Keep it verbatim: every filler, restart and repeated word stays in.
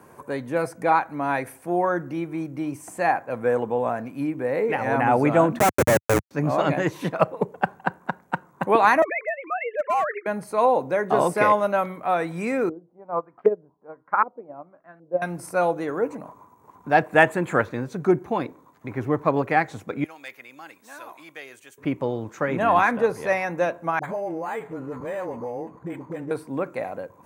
They just got my four D V D set available on eBay. Now, Amazon. Now we don't talk about those things okay. on this show. Well, I don't make any money. They've already been sold. They're just okay. selling them uh, used. You know, the kids uh, copy them and then sell the original. That, that's interesting. That's a good point, because we're public access, but you don't make any money. No. So eBay is just people trading. No, I'm stuff, just yeah. saying that my whole life is available. People can just look at it.